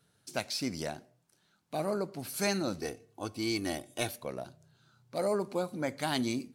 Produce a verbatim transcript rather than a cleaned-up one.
ταξίδια, παρόλο που φαίνονται ότι είναι εύκολα, παρόλο που έχουμε κάνει